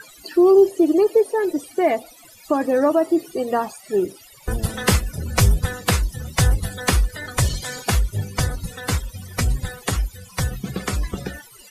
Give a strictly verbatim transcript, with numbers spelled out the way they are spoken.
truly significant step for the robotics industry.